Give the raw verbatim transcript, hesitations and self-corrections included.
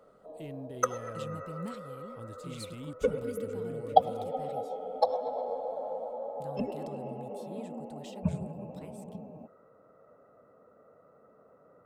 In the, uh, Je m'appelle Marielle on the T U D, et je suis prise de parole au public à Paris. Dans le cadre de mon métier, je côtoie chaque jour, ou presque,